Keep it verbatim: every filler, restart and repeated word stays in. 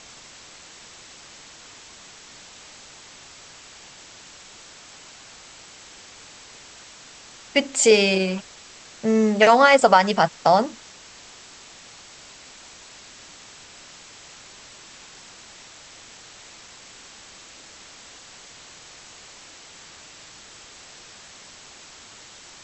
그치. 음, 영화에서 많이 봤던.